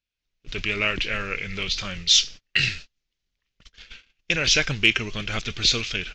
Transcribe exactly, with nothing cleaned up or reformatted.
There'll be a large error in those times. In our second beaker, we're going to have the persulfate.